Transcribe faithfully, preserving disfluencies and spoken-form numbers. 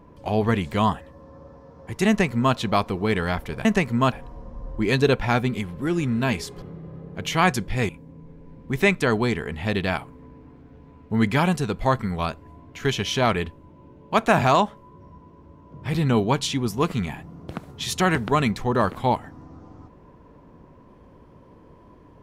already gone. I didn't think much about the waiter after that. I didn't think much. We ended up having a really nice place. I tried to pay. We thanked our waiter and headed out. When we got into the parking lot, Trisha shouted, "What the hell?" I didn't know what she was looking at. She started running toward our car.